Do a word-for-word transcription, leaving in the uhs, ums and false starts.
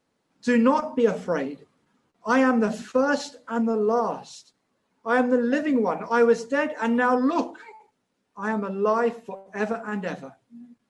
Do not be afraid. I am the first and the last. I am the living one. I was dead, and now look, I am alive forever and ever,